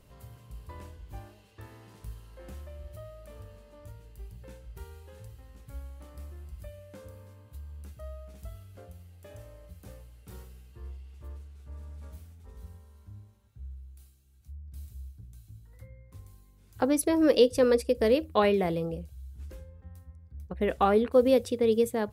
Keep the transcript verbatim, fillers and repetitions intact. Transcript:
अब इसमें हम एक चम्मच के करीब ऑयल डालेंगे और फिर ऑयल को भी अच्छी तरीके से आप